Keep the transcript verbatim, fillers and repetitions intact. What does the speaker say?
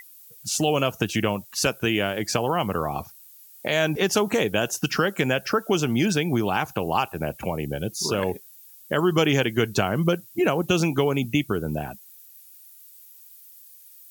slow enough that you don't set the uh, accelerometer off. And it's okay. That's the trick. And that trick was amusing. We laughed a lot in that twenty minutes. Right. So everybody had a good time. But, you know, it doesn't go any deeper than that.